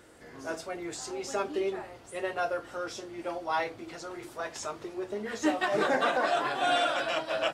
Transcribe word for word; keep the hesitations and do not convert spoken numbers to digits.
That's when you see something in another person you don't like because it reflects something within yourself.